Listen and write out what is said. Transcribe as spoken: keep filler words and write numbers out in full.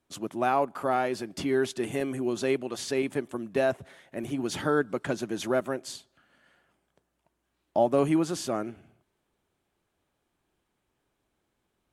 with loud cries and tears to him who was able to save him from death, and he was heard because of his reverence. Although he was a son,